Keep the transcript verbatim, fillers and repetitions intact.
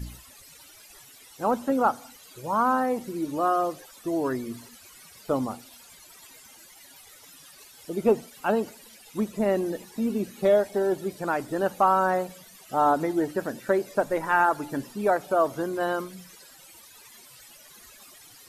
Now I want you to think about, why do we love stories so much? Well, because I think we can see these characters, we can identify uh, maybe with different traits that they have, we can see ourselves in them.